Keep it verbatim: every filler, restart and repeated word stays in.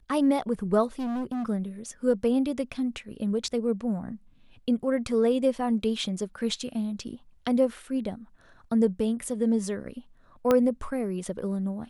I met with wealthy New Englanders who abandoned the country in which they were born in order to lay the foundations of Christianity and of freedom on the banks of the Missouri or in the prairies of Illinois.